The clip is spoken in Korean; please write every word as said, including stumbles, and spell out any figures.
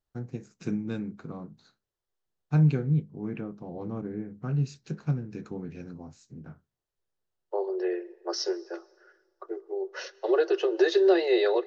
상태에서 듣는 그런 환경이 오히려 더 언어를 빨리 습득하는 데 도움이 되는 것 같습니다. 어, 네, 맞습니다. 그리고 아무래도 좀 늦은 나이에 영어를